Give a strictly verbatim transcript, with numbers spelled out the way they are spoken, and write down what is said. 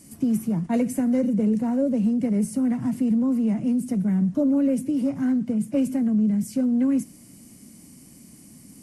Justicia. Alexander Delgado de Gente de Zona afirmó vía Instagram: como les dije antes, esta nominación no es